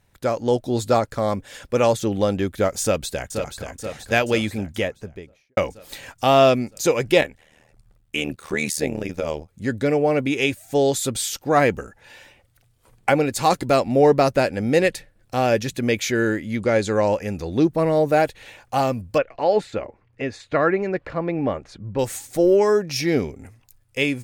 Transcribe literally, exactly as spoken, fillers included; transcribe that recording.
dot locals dot com, but also lunduke dot substack dot com. That way you can get the big show. Um, so again, increasingly though, you're going to want to be a full subscriber. I'm going to talk about more about that in a minute, uh, just to make sure you guys are all in the loop on all that. Um, but also, is starting in the coming months, before June, a